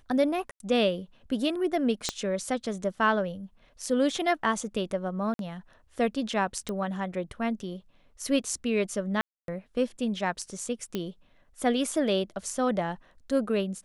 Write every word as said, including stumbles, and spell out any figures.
On the next day, begin with a mixture such as the following: solution of acetate of ammonia, thirty drops to one hundred twenty, sweet spirits of nitre, fifteen drops to sixty, salicylate of soda, two grains